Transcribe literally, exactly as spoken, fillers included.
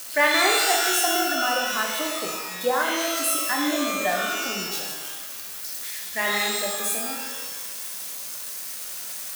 प्राणायाम करते समय हमारे हाथों को ज्ञान या किसी अन्य मुद्रा में होनी चाहिए। प्राणायाम करते समय